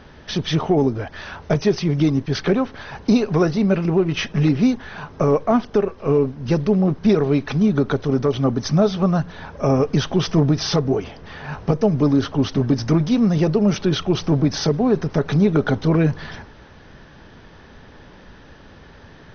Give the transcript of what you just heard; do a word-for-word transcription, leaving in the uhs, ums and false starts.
психолога, отец Евгений Пискарев, и Владимир Львович Леви, автор, я думаю, первой книги, которая должна быть названа «Искусство быть собой». Потом было «Искусство быть другим», но я думаю, что «Искусство быть собой» – это та книга, которая